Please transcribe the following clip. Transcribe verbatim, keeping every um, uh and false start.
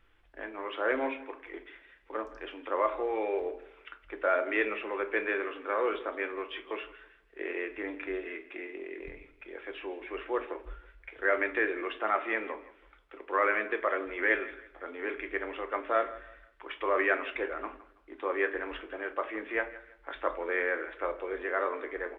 ¿eh? No lo sabemos porque, bueno, es un trabajo que también no solo depende de los entrenadores, también los chicos eh, tienen que, que, que hacer su, su esfuerzo, que realmente lo están haciendo, pero probablemente para el nivel, para el nivel que queremos alcanzar, pues todavía nos queda, ¿no? Y todavía tenemos que tener paciencia hasta poder, hasta poder llegar a donde queremos.